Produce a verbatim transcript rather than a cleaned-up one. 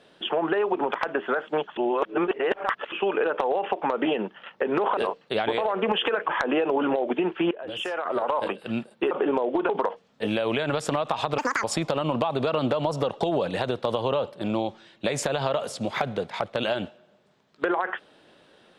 اسمهم لا يوجد متحدث رسمي الوصول الى توافق ما بين النخب يعني وطبعا دي مشكله حاليا والموجودين في الشارع العراقي الموجوده كبرى. لو انا بس نقطع حضرتك بسيطه لانه البعض بيرى ان ده مصدر قوه لهذه التظاهرات انه ليس لها راس محدد حتى الان. بالعكس